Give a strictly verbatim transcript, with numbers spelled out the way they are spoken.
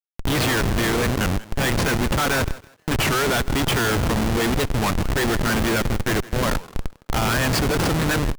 easier to do. And like I said, we try to mature that feature from the way we get to one to three. We're trying to do that from three to four. Uh, and so that's something that